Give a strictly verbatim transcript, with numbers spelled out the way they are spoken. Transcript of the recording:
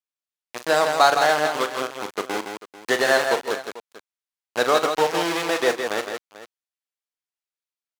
barného životního způsobu v děděném kopci. Nebylo to pomíjivými věcmi,